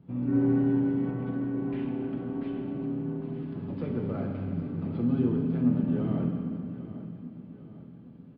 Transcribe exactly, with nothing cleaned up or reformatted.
I'll take it back. I'm familiar with Tenement Yard.